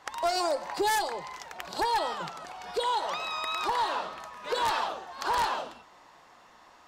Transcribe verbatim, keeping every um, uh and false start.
or go home. Go home. Go home.